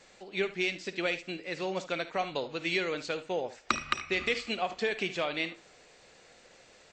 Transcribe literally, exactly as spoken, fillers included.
The European situation is almost going to crumble with the euro and so forth. The addition of Turkey joining